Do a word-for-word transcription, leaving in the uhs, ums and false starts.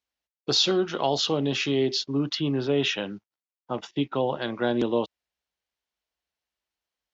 The surge also initiates luteinization of thecal and granulosa.